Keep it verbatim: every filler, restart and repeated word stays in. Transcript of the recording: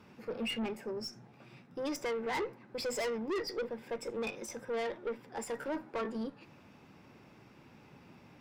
for instrumentals. You use the ramp, which is a lute with a fretted neck, circular with a circular body,